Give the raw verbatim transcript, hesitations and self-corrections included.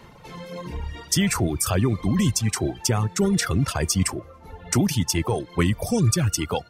基础采用独立基础加装承台基础，主体结构为框架结构。